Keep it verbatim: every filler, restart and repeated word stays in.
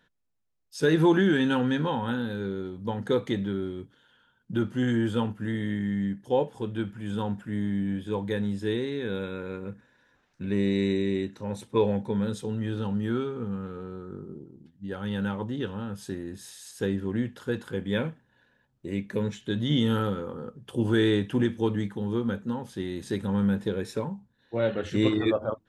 Ça évolue énormément, hein. Euh, Bangkok est de, de plus en plus propre, de plus en plus organisé. Euh, les transports en commun sont de mieux en mieux. Euh, Il n'y a rien à redire, hein. C'est, ça évolue très très bien. Et comme je te dis, hein, euh, trouver tous les produits qu'on veut maintenant, c'est, c'est quand même intéressant. Ouais, bah, je suppose que ça Et doit faire.